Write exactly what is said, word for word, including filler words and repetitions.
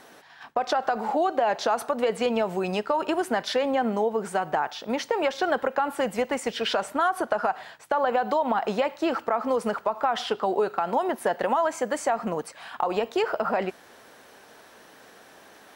Пачатак года – час падвядзення вынікаў і вызначэння новых задач. Між тым, яшчэ напрыканцы две тысячы шаснаццатага стала вядома, якіх прагнозных паказчыкаў у эканоміцы атрымалася дасягнуць, а ў якіх галінах